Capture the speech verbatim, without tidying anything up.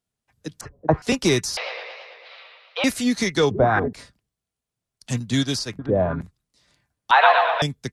I think it's, if you could go back and do this again, I don't think the